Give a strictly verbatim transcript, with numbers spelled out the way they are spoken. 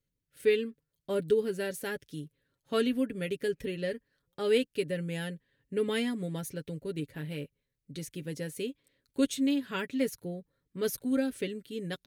film और दो हज़ार सात की हॉलीवुड मेडिकल थ्रिलर अवेक के दरमियान नुमायां मुमासलतों को देखा है, जिसकी वजह से कुछ ने हार्टलेस को मज़कूरा फिल्म की नक़्द